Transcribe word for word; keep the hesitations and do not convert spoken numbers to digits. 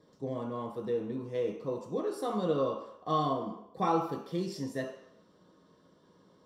going on for their new head coach. What are some of the um, qualifications that